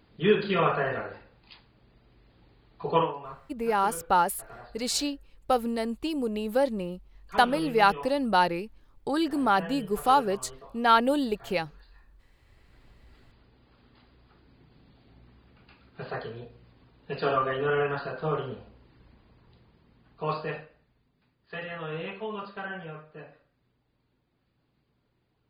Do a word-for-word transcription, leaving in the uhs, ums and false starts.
ਦੇ ਆਸ-ਪਾਸ ਰਿਸ਼ੀ ਪਵਨੰਤੀ ਮੁਨੀਵਰ ਨੇ ਤਮਿਲ ਵਿਆਕਰਨ ਬਾਰੇ ਉਲਗ-ਮਾਦੀ ਗੁਫਾ ਵਿੱਚ ਨਾਨੂਲ ਲਿਖਿਆ।